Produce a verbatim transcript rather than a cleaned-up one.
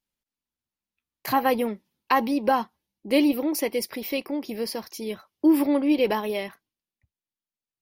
Travaillons, habits bas, délivrons cet esprit fécond qui veut sortir, ouvrons-lui les barrières.